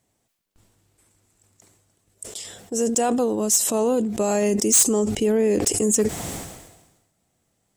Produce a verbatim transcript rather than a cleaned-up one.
The double was followed by a dismal period in the